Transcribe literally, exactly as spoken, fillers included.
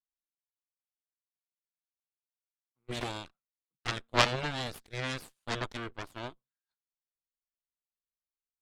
Mira, tal cual lo describes fue lo que me pasó.